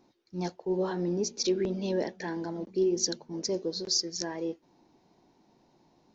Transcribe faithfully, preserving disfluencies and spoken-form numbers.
nyakubahwa minisitiri w'intebe atanga amabwiriza ku nzego zose za leta